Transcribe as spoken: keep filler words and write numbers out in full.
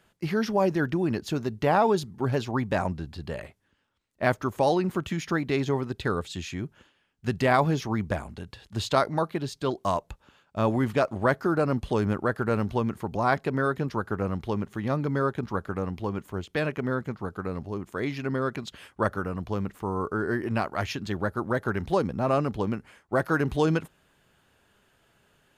here's why they're doing it. So the Dow is, has rebounded today. After falling for two straight days over the tariffs issue, the Dow has rebounded. The stock market is still up. Uh, we've got record unemployment, record unemployment for Black Americans, record unemployment for young Americans, record unemployment for Hispanic Americans, record unemployment for Asian Americans, record unemployment for, or, or not, I shouldn't say record, record employment, not unemployment, record employment.